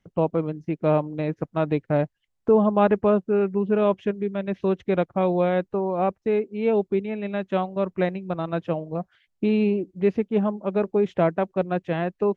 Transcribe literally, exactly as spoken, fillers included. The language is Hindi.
टॉप एम एन सी का हमने सपना देखा है। तो हमारे पास दूसरा ऑप्शन भी मैंने सोच के रखा हुआ है। तो आपसे ये ओपिनियन लेना चाहूंगा और प्लानिंग बनाना चाहूंगा कि जैसे कि हम अगर कोई स्टार्टअप करना चाहें तो